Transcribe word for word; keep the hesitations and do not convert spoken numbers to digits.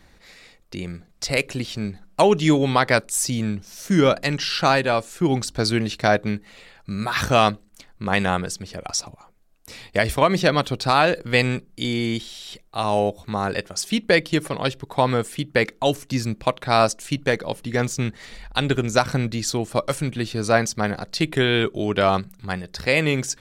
dem täglichen Audiomagazin für Entscheider, Führungspersönlichkeiten, Macher. Mein Name ist Michael Assauer. Ja, ich freue mich ja immer total, wenn ich auch mal etwas Feedback hier von euch bekomme, Feedback auf diesen Podcast, Feedback auf die ganzen anderen Sachen, die ich so veröffentliche, seien es meine Artikel oder meine Trainings.